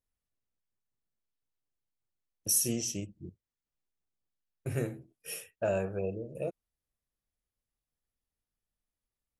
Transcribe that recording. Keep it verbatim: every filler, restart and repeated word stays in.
Sim, sim. Ai, velho.